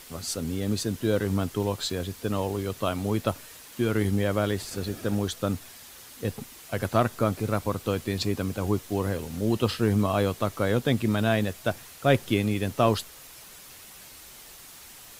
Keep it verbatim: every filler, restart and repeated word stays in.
Niemisen työryhmän tuloksia, sitten on ollut jotain muita työryhmiä välissä. Sitten muistan, että aika tarkkaankin raportoitiin siitä, mitä huippu-urheilun muutosryhmä ajoi takaa. Jotenkin mä näin, että kaikkien niiden taustalla